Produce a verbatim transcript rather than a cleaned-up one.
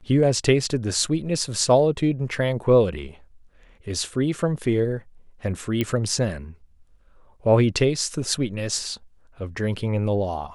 He who has tasted the sweetness of solitude and tranquility is free from fear and free from sin, while he tastes the sweetness of drinking in the law.